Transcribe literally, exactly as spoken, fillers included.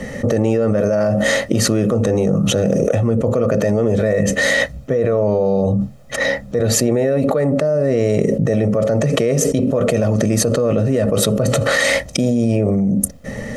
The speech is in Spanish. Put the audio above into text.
contenido en verdad y subir contenido. O sea, es muy poco lo que tengo en mis redes, pero, pero sí me doy cuenta de, de lo importante que es y porque las utilizo todos los días, por supuesto. Y